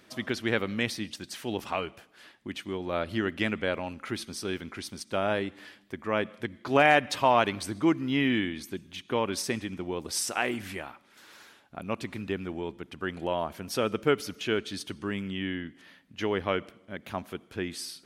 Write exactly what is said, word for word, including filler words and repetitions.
It's because we have a message that's full of hope, which we'll uh, hear again about on Christmas Eve and Christmas Day. The great, the glad tidings, the good news that God has sent into the world, a Saviour, uh, not to condemn the world, but to bring life. And so the purpose of church is to bring you joy, hope, uh, comfort, peace,